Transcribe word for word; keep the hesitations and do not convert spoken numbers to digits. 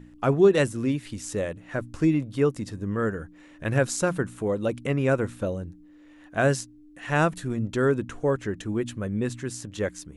"I would as lief," he said, "have pleaded guilty to the murder, and have suffered for it like any other felon, as have to endure the torture to which my mistress subjects me."